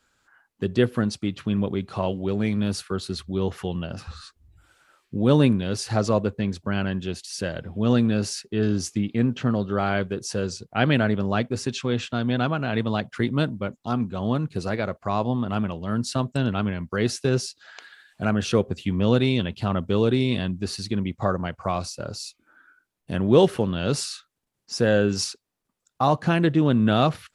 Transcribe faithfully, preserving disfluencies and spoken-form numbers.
the difference between what we call willingness versus willfulness. Willingness has all the things Brannon just said. Willingness is the internal drive that says, I may not even like the situation I'm in. I might not even like treatment, but I'm going because I got a problem and I'm going to learn something and I'm going to embrace this and I'm going to show up with humility and accountability. And this is going to be part of my process. And willfulness says, I'll kind of do enough